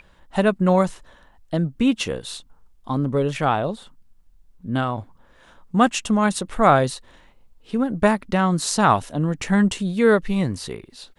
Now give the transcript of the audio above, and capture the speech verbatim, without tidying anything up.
head up north, and beaches on the British Isles? No. Much to my surprise, he went back down south and returned to European seas.